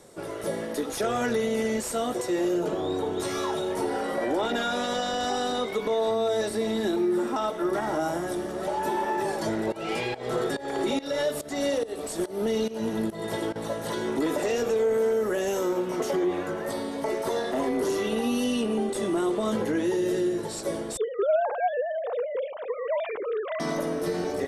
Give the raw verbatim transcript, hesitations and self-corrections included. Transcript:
To Charlie Sawtell, one of the boys in Hot Ride, he left it to me with Heather Roundtree and Jean to my wondrous. To